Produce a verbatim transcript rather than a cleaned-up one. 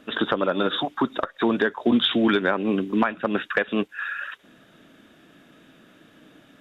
Beispielsweise haben wir dann eine Schuhputzaktion der Grundschule, wir haben ein gemeinsames Treffen.